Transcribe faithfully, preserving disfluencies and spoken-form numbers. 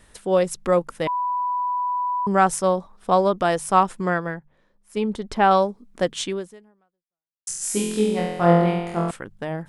voice broke the rustle, followed by a soft murmur, seemed to tell that she was in her mother's seeking and finding comfort there.